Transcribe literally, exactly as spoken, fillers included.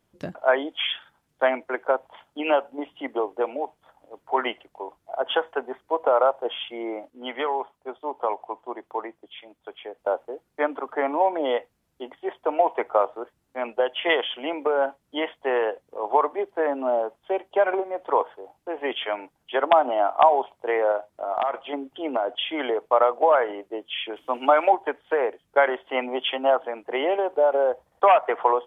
Aici s-a implicat inadmisibil de mult politicul. Această dispută arată și nivelul scăzut al culturii politice în societate, pentru că în lume există multe cazuri când aceeași limbă este vorbită în țări chiar limitrofe. Să zicem, Germania, Austria, Argentina, Chile, Paraguay. Deci sunt mai multe țări care se învecinează între ele, dar toate folosesc